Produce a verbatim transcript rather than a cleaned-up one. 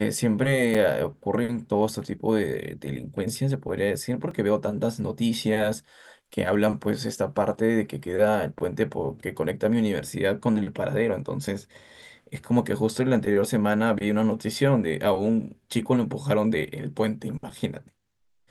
Eh, siempre eh, ocurren todo este tipo de delincuencias, se podría decir, porque veo tantas noticias que hablan pues esta parte de que queda el puente po- que conecta mi universidad con el paradero. Entonces, es como que justo en la anterior semana vi una noticia donde a un chico lo empujaron del puente, imagínate.